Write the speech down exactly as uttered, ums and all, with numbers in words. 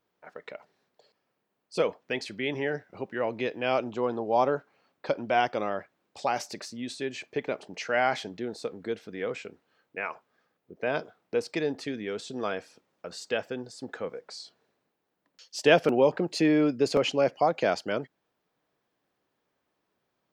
Africa. So thanks for being here. I hope you're all getting out, enjoying the water, cutting back on our plastics usage, picking up some trash, and doing something good for the ocean. Now, with that, let's get into the ocean life of Stefan Simkovics. Stefan, welcome to this Ocean Life podcast, man.